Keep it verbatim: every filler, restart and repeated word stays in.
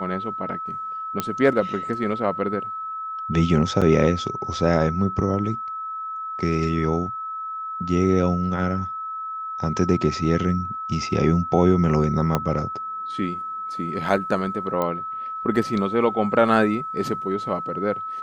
con eso para que no se pierda, porque es que si no se va a perder. Ve, yo no sabía eso. O sea, es muy probable que yo llegue a un Ara antes de que cierren y si hay un pollo me lo vendan más barato. Sí, sí, es altamente probable. Porque si no se lo compra nadie, ese pollo se va a perder.